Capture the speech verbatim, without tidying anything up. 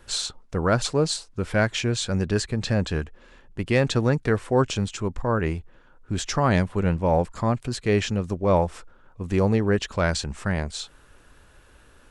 The restless, the factious, and the discontented began to link their fortunes to a party whose triumph would involve confiscation of the wealth of the only rich class in France.